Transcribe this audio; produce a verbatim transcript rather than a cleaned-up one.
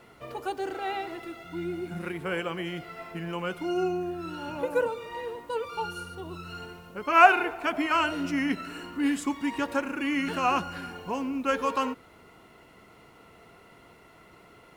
Cadrete qui, rivelami il nome tuo, i grandi dal passo, e perché piangi, mi supplichi atterrita, onde cotan